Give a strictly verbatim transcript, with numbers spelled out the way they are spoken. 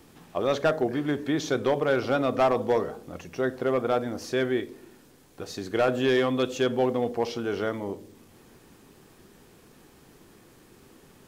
Ali znaš kako, u Bibliji piše dobra je žena dar od Boga. Znači čovjek treba da radi na sebi, da se izgrađuje i onda će Bog da mu pošalje ženu.